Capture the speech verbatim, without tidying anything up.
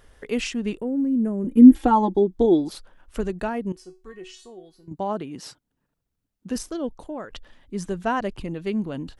issue the only known infallible bulls for the guidance of British souls and bodies. This little court is the Vatican of England.